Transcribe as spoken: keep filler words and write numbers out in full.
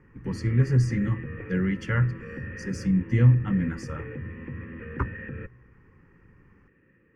El posible asesino de Richard se sintió amenazado.